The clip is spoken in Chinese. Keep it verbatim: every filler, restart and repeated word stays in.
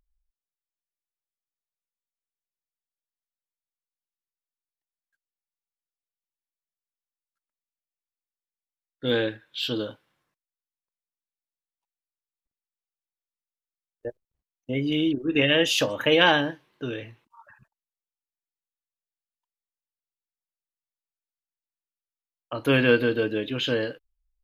对，是的。也也有一点小黑暗。对。啊，对对对对对，就是